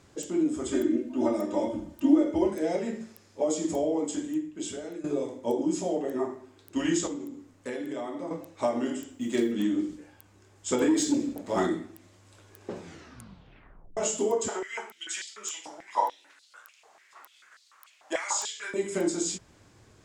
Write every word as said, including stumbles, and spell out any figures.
Spil en fortælling, du har lagt op. Du er bundærlig, også i forhold til de besværligheder og udfordringer, du ligesom alle vi andre har mødt igennem livet. Så læs den, drenge. Jeg har store tanker med titlen som publikum. Jeg har simpelthen ikke fantasi